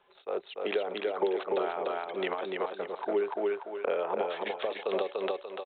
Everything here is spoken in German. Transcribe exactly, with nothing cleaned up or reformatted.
als Spieler angeguckt, von daher die meisten ganz cool, cool. Äh, haben auch viel Spaß dann dort und dort und dort.